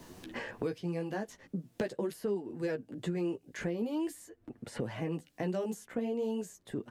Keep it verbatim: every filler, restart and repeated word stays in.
working on that. But also we are doing trainings, so hand, hand-on trainings to